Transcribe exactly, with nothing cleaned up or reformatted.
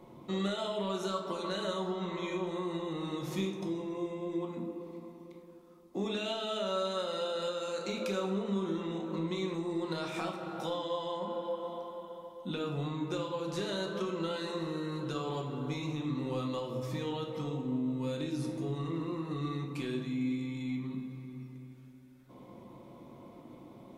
ما رزقناهم ينفقون أولئك هم المؤمنون حقا لهم درجات عند ربهم ومغفرة ورزق كريم.